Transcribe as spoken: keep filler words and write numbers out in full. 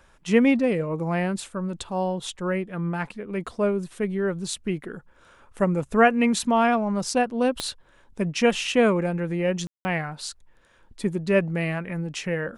Jimmie Dale glanced from the tall, straight, immaculately clothed figure of the speaker, from the threatening smile on the set lips that just showed under the edge of the mask, to the dead man in the chair.